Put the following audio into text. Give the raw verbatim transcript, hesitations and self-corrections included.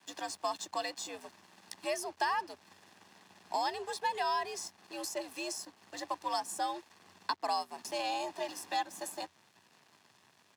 de transporte coletivo. Resultado? Ônibus melhores e um serviço cuja população aprova. Você entra, ele espera o sessenta.